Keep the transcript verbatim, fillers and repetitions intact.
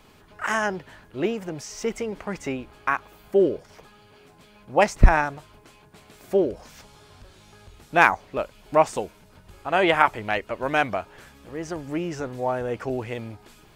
and leave them sitting pretty at fourth. West Ham, fourth. Now, look, Russell, I know you're happy, mate, but remember, there is a reason why they call him